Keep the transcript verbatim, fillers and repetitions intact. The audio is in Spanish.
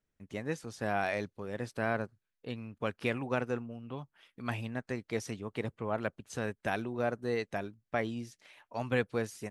¿Entiendes? O sea, el poder estar en cualquier lugar del mundo. Imagínate, qué sé yo, quieres probar la pizza de tal lugar, de tal país. Hombre, pues